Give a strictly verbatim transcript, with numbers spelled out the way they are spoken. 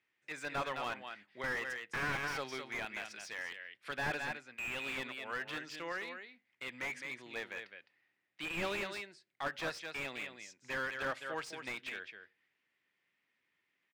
is another, another one, one where, where it's, it's absolutely, absolutely unnecessary. unnecessary. For that, For that is an alien, alien origin, origin story, story, it makes, makes me livid. livid. The aliens, aliens are just, are just aliens. aliens. They're, they're, they're a force, force of nature. nature.